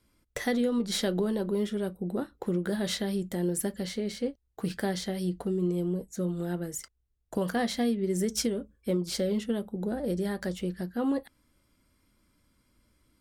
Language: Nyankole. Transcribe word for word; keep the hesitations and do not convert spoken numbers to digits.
Tihariyo mugisha gwona gw'enjura kugwa kuruga aha shaaha itaano z'akasheeshe kuhika aha shaaha ikumi n'emwe z'omumwabazi. Konka aha shaaha ibiri z'ekiro emigisha y'enjura kugwa eri aha kacweka kamwe